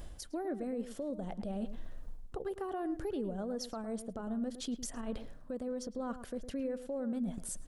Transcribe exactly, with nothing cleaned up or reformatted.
were very full that day, but we got on pretty well as far as the bottom of Cheapside, where there was a block for three or four minutes.